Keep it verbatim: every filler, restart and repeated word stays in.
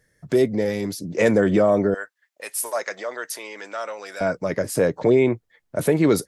big names, and they're younger. It's like a younger team. And not only that, like I said, Queen, I think he was